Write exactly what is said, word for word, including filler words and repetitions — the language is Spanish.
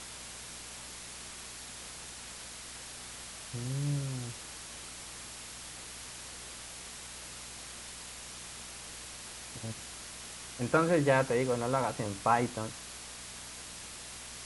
Mm. Entonces ya te digo, no lo hagas en Python.